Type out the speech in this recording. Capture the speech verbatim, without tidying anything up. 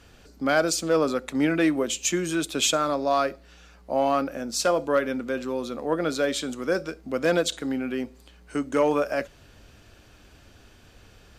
Madisonville is a community which chooses to shine a light on and celebrate individuals and organizations within, the, within its community who go the extra